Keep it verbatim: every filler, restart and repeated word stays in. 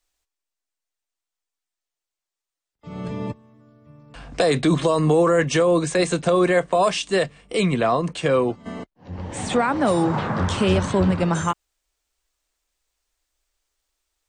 Bei dúchlan mór ar jogus é sa tóir ar fáiste, Ingleán Cio. Strano, cé a chónig am a